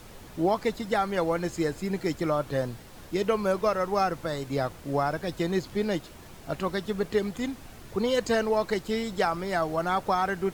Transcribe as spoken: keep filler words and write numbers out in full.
woke ci jam ya wona siasi ni ke ci loten ye do me goro war pe dia war ka chen spinach atoke ci betemtin kuni eten woke ci jam ya wona kwar du